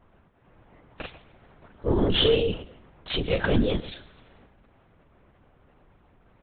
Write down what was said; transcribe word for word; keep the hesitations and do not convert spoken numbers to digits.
Лжи, тебе конец.